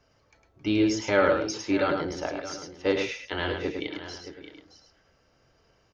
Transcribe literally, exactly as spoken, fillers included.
These herons feed on insects, fish and amphibians.